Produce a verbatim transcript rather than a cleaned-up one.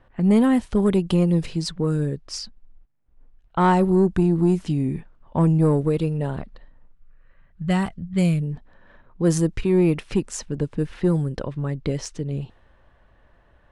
And then I thought again of his words, "I will be with you on your wedding night." That then was the period fixed for the fulfillment of my destiny.